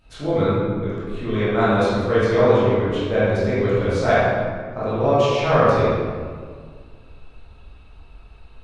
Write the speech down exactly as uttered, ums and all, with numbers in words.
This woman, with peculiar manners and phraseology which then distinguished her sect, had a large charity.